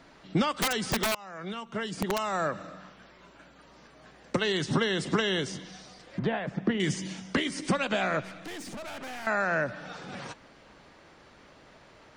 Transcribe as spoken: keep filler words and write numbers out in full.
No crazy war, no crazy war. Please, please, please. Yes, peace. Peace forever. Peace forever.